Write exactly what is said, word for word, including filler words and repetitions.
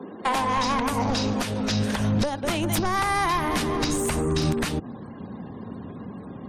But think twice.